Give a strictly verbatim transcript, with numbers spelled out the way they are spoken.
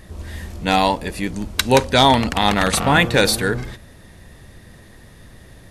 Now, if you look down on our spine tester,